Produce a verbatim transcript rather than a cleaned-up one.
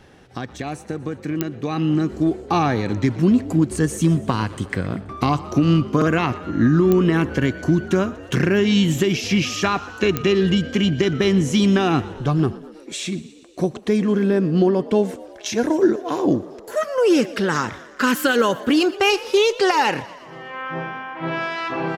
Această bătrână doamnă cu aer de bunicuță simpatică a cumpărat lunea trecută treizeci și șapte de litri de benzină. Doamnă, și cocktailurile Molotov ce rol au? Cum nu e clar? Ca să-l oprim pe Hitler!